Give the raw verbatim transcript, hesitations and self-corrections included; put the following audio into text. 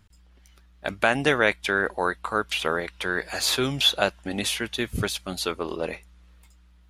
A band director or corps director assumes administrative responsibility.